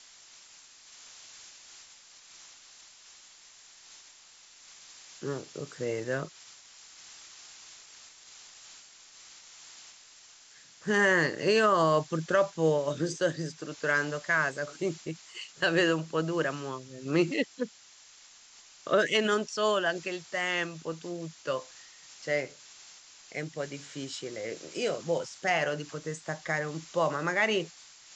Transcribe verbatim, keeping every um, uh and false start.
Non lo credo. Eh, io purtroppo sto ristrutturando casa, quindi la vedo un po' dura a muovermi. O- E non solo, anche il tempo, tutto. Cioè, è un po' difficile. Io, boh, spero di poter staccare un po', ma magari